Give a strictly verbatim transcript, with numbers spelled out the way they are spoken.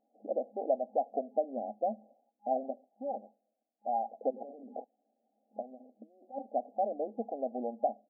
e adesso la nostra accompagnata ha un'azione, ha qualcosa che ha a che fare molto con la volontà.